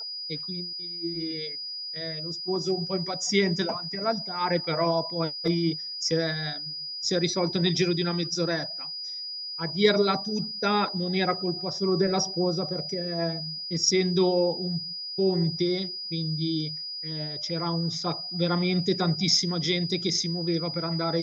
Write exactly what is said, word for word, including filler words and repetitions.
e quindi eh, lo sposo un po' impaziente davanti all'altare, però poi si è, si è risolto nel giro di una mezz'oretta. A dirla tutta non era colpa solo della sposa, perché essendo un ponte, quindi eh, c'era un sacco, veramente tantissima gente che si muoveva per andare